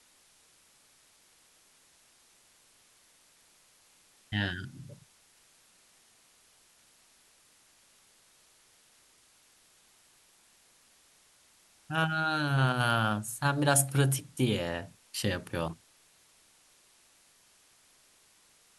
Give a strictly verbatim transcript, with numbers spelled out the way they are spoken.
Ya, ha, sen biraz pratik diye şey yapıyorsun.